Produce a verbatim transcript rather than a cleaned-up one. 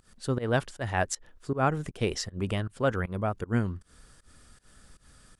So they left the hats, flew out of the case, and began fluttering about the room.